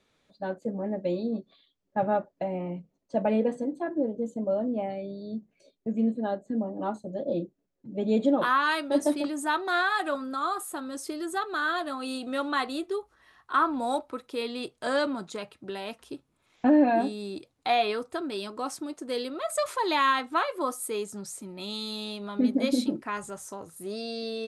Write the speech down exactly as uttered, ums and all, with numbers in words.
final de semana bem, tava, é, trabalhei bastante, sabe, durante a semana, e aí eu vi no final de semana, nossa, adorei, veria de novo. Ai, meus filhos amaram, nossa, meus filhos amaram, e meu marido amou, porque ele ama o Jack Black, Aham. e é, eu também, eu gosto muito dele, mas eu falei, ai, vai vocês no cinema, me deixa em casa sozinha.